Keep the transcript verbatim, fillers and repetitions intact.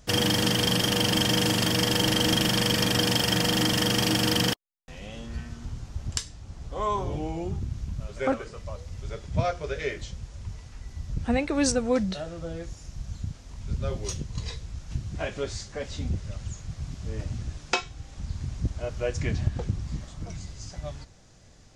Oh! Was that, the, was that the pipe or the edge? I think it was the wood. I don't know. There's no wood. Oh, it was scratching. Yeah. Uh, that's good.